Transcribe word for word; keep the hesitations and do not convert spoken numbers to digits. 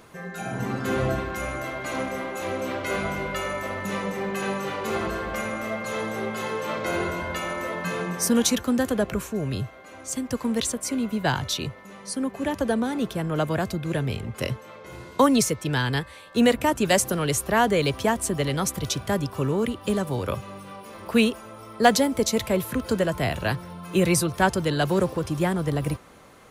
Sono circondata da profumi, sento conversazioni vivaci, sono curata da mani che hanno lavorato duramente. Ogni settimana i mercati vestono le strade e le piazze delle nostre città di colori e lavoro. Qui la gente cerca il frutto della terra, il risultato del lavoro quotidiano dell'agricoltura.